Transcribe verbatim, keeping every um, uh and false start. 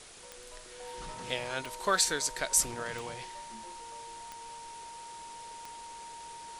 And of course there's a cutscene right away.